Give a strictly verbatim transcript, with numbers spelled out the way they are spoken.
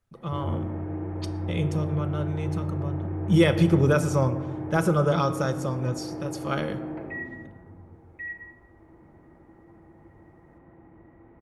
Um, ain't talking about nothing. Ain't talking about nothing. Yeah, Peekaboo. That's a song. That's another Outside song. That's that's fire.